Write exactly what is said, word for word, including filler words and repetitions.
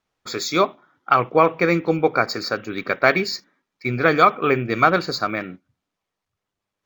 La sessió, al qual queden convocats els adjudicataris, tindrà lloc l'endemà del cessament.